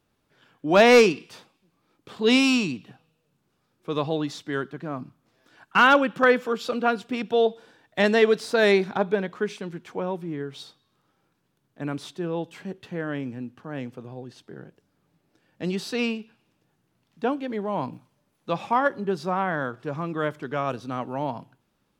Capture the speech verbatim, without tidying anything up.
Wait. Plead for the Holy Spirit to come. I would pray for sometimes people, and they would say, I've been a Christian for twelve years, and I'm still tearing and praying for the Holy Spirit. And you see, don't get me wrong. The heart and desire to hunger after God is not wrong.